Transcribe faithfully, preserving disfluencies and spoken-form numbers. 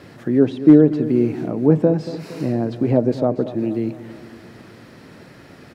for your Spirit to be uh, with us as we have this opportunity